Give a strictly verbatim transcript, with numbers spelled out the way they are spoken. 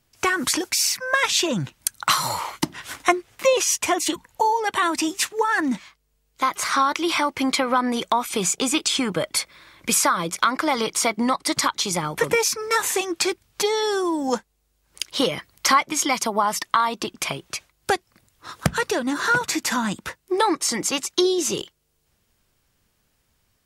Stamps look smashing. Oh. And this tells you all about each one. That's hardly helping to run the office, is it, Hubert? Besides, Uncle Elliot said not to touch his album. But there's nothing to do. Here, type this letter whilst I dictate. But I don't know how to type. Nonsense, it's easy.